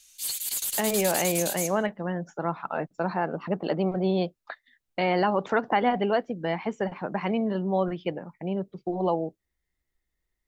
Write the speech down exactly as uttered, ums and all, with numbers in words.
ايوه ايوه ايوه، وانا كمان الصراحه الصراحه الحاجات القديمه دي، آه، لو اتفرجت عليها دلوقتي بحس بحنين للماضي كده وحنين الطفوله و...